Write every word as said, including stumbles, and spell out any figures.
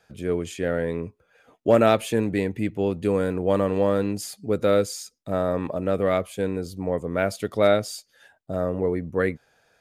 Jill was sharing one option being people doing one-on-ones with us. Um, another option is more of a masterclass um, where we break